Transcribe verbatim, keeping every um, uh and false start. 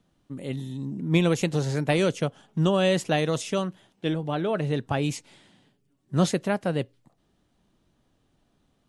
en mil novecientos sesenta y ocho no es la erosión de los valores del país. No se trata de